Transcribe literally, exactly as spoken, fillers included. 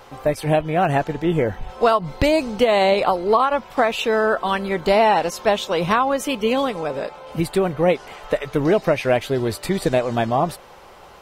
Thanks for having me on. Happy to be here. Well, big day, a lot of pressure on your dad, especially. How is he dealing with it? He's doing great. The, the real pressure actually was Tuesday night when my mom's